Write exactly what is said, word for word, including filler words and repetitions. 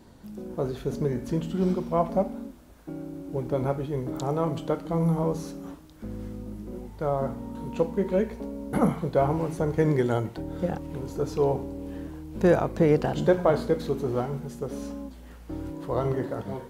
was ich fürs Medizinstudium gebraucht habe. Und dann habe ich in Hanau im Stadtkrankenhaus da einen Job gekriegt und da haben wir uns dann kennengelernt. Ja. Und ist das so peu à peu dann. Step by Step sozusagen ist das vorangegangen.